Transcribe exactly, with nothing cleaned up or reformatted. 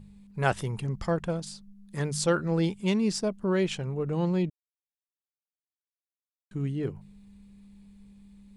Nothing can part us, and certainly any separation would only do to you.